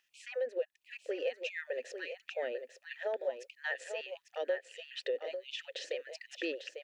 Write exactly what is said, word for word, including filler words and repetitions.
Siemens would quickly in German explain the point. Helmholtz cannot see, although he understood English, which Siemens could speak.